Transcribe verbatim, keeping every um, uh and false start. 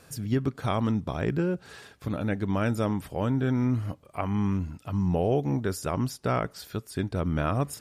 Wir bekamen beide von einer gemeinsamen Freundin am, am Morgen des Samstags, vierzehnten März,